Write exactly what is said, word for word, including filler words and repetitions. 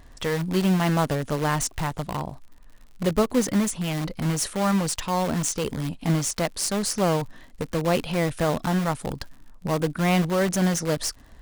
leading my mother the last path of all. The book was in his hand, and his form was tall and stately, and his step so slow that the white hair fell unruffled, while the grand words on his lips